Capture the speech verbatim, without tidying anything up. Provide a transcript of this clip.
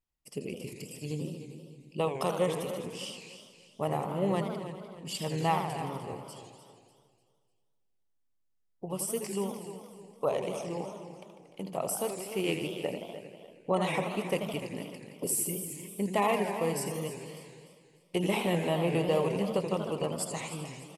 بتبقي تفتكريني لو قررتي تمشي، وأنا عموما مش همنعك المرة دي. وبصيت له وقالت له انت أثرت فيا جدا وأنا حبيتك جدا، بس انت عارف كويس ان اللي احنا بنعمله ده واللي انت طالبه ده مستحيل.